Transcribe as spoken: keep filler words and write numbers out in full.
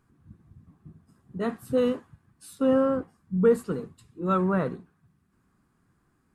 That's a swell bracelet you are wearing.